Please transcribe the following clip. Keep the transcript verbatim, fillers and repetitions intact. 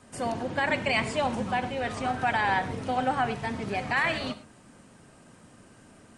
Buscar recreación, buscar diversión para todos los habitantes de acá y